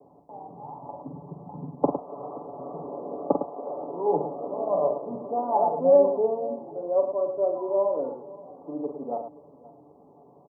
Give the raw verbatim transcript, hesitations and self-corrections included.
Anybody else want to try to do that, or should we just be done?